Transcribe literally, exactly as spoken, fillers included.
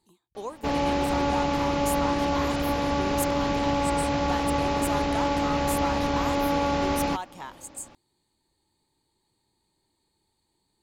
Or go to Amazon.com slash ad-free news podcasts. That's Amazon.com slash ad-free news podcasts.